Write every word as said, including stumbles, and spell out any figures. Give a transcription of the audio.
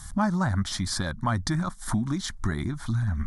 "My lamb," she said, "my dear, foolish, brave lamb."